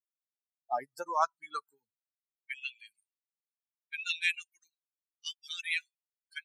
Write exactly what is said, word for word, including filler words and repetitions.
ఆ ఇద్దరు ఆత్మీయులకు పిల్లలు లేరు. పిల్లలు లేనప్పుడు ఆ భార్య